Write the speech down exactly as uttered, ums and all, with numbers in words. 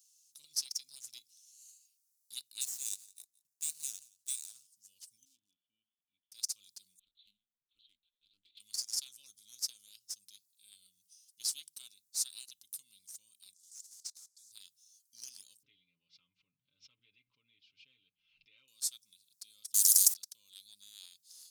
grunden til, at jeg tænker her, fordi jeg, jeg ser, det her, det er vores mulighed for at fastholde et demokrati for sent. Altså, det, jeg må sige, det så alvorligt, det er nødt til at være som det. Øhm, hvis vi ikke gør det, så er det bekymringen for, at vi får skabt den her yderligere opdeling af vores samfund. Altså, så bliver det ikke kun i sociale. Det er jo også sådan, at det er også noget, der står længere nede